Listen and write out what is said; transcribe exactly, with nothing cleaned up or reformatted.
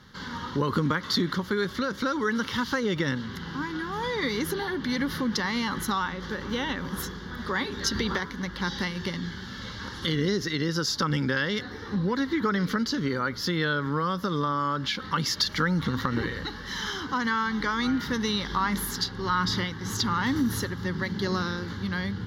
Welcome back to Coffee with Fleur. Fleur, we're in the cafe again. I know, isn't it a beautiful day outside? But yeah, it's great to be back in the cafe again. It is. It is a stunning day. What have you got in front of you? I see a rather large iced drink in front of you. I know, I'm going for the iced latte this time instead of the regular, you know,